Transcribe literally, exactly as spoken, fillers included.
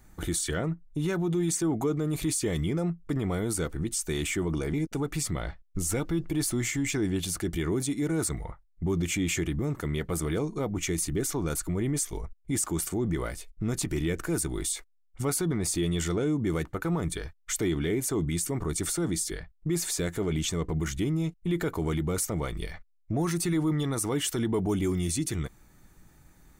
У христиан я буду, если угодно, не христианином, понимаю заповедь, стоящую во главе этого письма, заповедь, присущую человеческой природе и разуму. Будучи еще ребенком, я позволял обучать себя солдатскому ремеслу, искусству убивать, но теперь я отказываюсь. В особенности я не желаю убивать по команде, что является убийством против совести, без всякого личного побуждения или какого-либо основания. Можете ли вы мне назвать что-либо более унизительное,